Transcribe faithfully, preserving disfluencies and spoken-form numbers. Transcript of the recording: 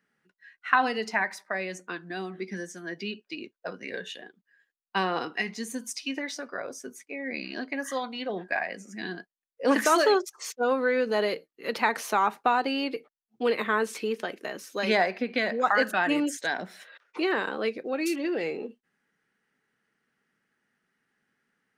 How it attacks prey is unknown because it's in the deep, deep of the ocean. Um, and just its teeth are so gross. It's scary. Look at its little needle, guys. It's gonna. It looks it's also like, so rude that it attacks soft-bodied when it has teeth like this. Like, yeah, it could get hard-bodied stuff. Yeah, like what are you doing?